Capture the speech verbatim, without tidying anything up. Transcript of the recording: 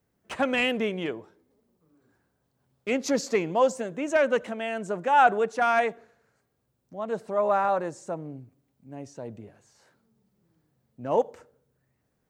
commanding you. Interesting. Most of these are the commands of God, which I want to throw out as some nice ideas. Nope.